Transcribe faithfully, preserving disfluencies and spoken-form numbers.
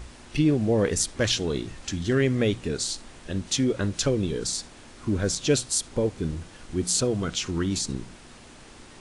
appeal more especially to Eurymachus and to Antonius, who has just spoken with so much reason.